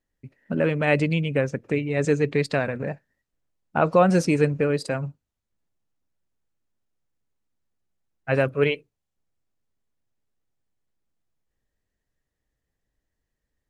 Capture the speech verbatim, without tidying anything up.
मतलब इमेजिन ही नहीं कर सकते ये ऐसे ऐसे ट्विस्ट आ रहे थे। आप कौन से सीजन पे हो इस टाइम? अच्छा पूरी।